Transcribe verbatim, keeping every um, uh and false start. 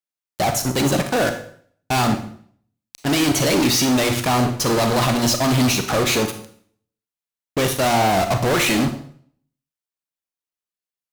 That's the things that occur. Um, I mean, today we've seen they've gone to the level of having this unhinged approach of, with uh, abortion,